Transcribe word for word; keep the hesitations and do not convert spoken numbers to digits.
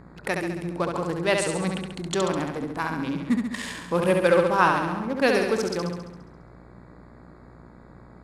di qualcosa di diverso, come tutti i giovani a vent'anni vorrebbero fare, no? Io credo che questo sia un